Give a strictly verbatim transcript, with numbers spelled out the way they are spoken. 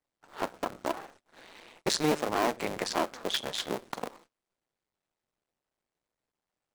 इसलिए फरमाया कि इनके साथ हुस्न सलूक करो।